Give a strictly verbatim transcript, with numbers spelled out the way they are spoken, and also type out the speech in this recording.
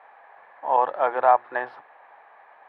और अगर आपने